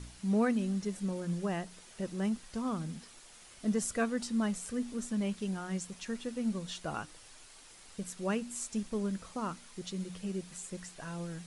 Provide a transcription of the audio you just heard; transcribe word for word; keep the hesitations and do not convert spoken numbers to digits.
Morning, dismal and wet, at length dawned, and discovered to my sleepless and aching eyes the church of Ingolstadt, its white steeple and clock which indicated the sixth hour.